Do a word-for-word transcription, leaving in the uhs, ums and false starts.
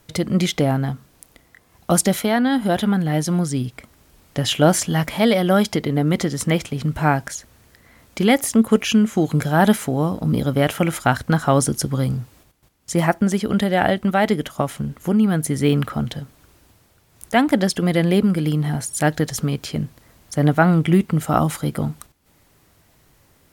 leuchteten die Sterne. Aus der Ferne hörte man leise Musik. Das Schloss lag hell erleuchtet in der Mitte des nächtlichen Parks. Die letzten Kutschen fuhren gerade vor, um ihre wertvolle Fracht nach Hause zu bringen. Sie hatten sich unter der alten Weide getroffen, wo niemand sie sehen konnte. »Danke, dass du mir dein Leben geliehen hast«, sagte das Mädchen. Seine Wangen glühten vor Aufregung.